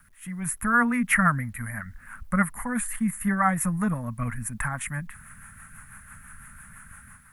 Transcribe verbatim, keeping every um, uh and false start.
She was thoroughly charming to him, but of course he theorized a little about his attachment.